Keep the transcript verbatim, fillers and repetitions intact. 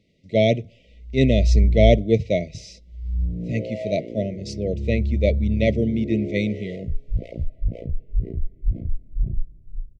God in us and God with us. Thank you for that promise, Lord. Thank you that we never meet in vain here.